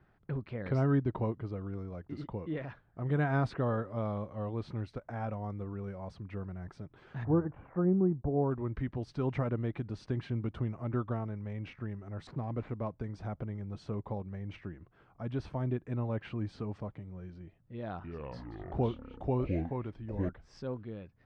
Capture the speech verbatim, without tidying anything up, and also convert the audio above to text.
Who cares? Can I read the quote? Because I really like this quote. Yeah. I'm going to ask our uh, our listeners to add on the really awesome German accent. We're extremely bored when people still try to make a distinction between underground and mainstream and are snobbish about things happening in the so-called mainstream. I just find it intellectually so fucking lazy. Yeah. yeah. Quote, quote, quote at the York. So good.